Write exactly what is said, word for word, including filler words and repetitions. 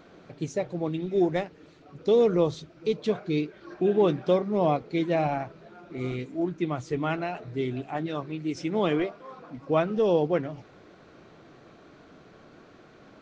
quizás como ninguna, todos los hechos que hubo en torno a aquella eh, última semana del año dos mil diecinueve, cuando, bueno,